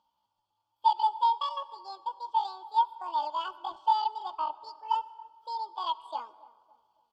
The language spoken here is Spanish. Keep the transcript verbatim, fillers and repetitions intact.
Se presentan las siguientes diferencias con el gas de Fermi de partículas sin interacción.